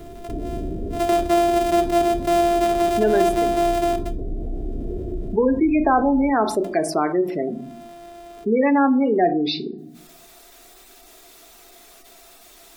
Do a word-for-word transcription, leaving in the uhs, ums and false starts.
नमस्ते। बोलती किताबों में आप सबका स्वागत है। मेरा नाम है इला जोशी।